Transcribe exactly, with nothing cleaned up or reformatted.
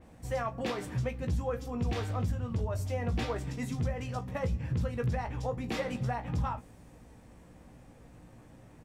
Sound boys, make a joyful noise unto the Lord. Stand a voice. Is you ready or petty? Play the bat or be deady black. Pop.